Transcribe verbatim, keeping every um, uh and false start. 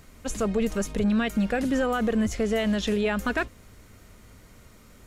Будет воспринимать не как безалаберность хозяина жилья, а как